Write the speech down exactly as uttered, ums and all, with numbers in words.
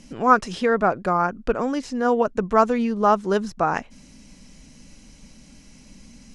want to hear about God, but only to know what the brother you love lives by.